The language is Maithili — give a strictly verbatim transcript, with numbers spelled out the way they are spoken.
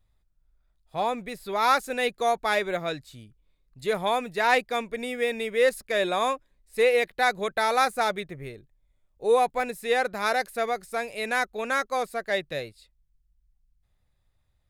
हम विश्वास नहि कऽ पाबि रहल छी जे हम जाहि कम्पनीमे निवेश कयलहुँ से एकटा घोटाला साबित भेल। ओ अपन शेयरधारकसभक सङ्ग एना कोना कऽ सकैत अछि?